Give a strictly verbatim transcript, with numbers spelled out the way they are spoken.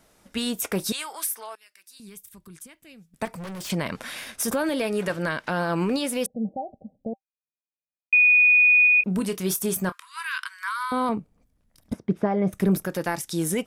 пить, какие условия, какие есть факультеты. Так мы начинаем. Светлана Леонидовна, мне известен факт, что будет вестись набор на специальность крымско-татарский язык